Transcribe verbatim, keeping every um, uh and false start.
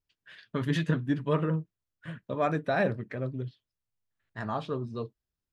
مفيش تبديل بره. طبعا انت عارف الكلام ده. احنا عشرة بالظبط.